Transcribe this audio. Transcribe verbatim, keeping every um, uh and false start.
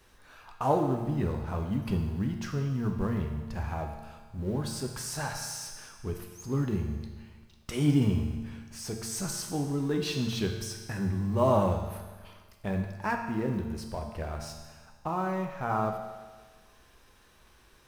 I'll reveal how you can retrain your brain to have more success with flirting, dating, successful relationships, and love. And at the end of this podcast, I have